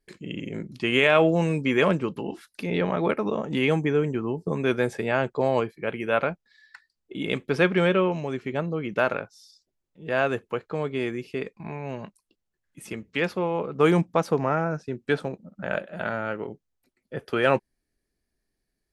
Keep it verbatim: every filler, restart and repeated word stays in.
Y llegué a un video en YouTube, que yo me acuerdo, llegué a un video en YouTube donde te enseñaban cómo modificar guitarras. Y empecé primero modificando guitarras. Ya después como que dije, "Mm, y si empiezo, doy un paso más, y empiezo a, a estudiar